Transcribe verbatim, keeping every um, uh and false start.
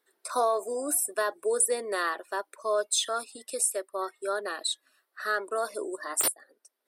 طاووس و بز نر و پادشاهی که سپاهیانش همراه او هستند